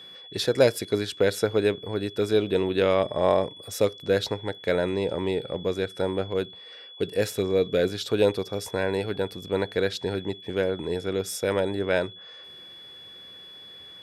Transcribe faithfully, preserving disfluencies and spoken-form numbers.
És hát látszik az is persze, hogy, eb- hogy itt azért ugyanúgy a, a, a szaktudásnak meg kell lenni, ami abban az értelemben, hogy, hogy ezt az adatbázist hogyan tudod használni, hogyan tudsz benne keresni, hogy mit mivel nézel össze, mert nyilván